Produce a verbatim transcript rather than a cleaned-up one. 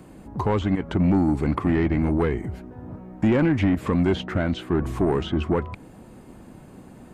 causing it to move and creating a wave. The energy from this transferred force is what